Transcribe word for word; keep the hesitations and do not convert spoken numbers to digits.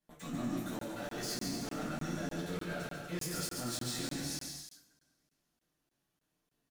autonómico ha decidido la manera de otorgar estas concesiones.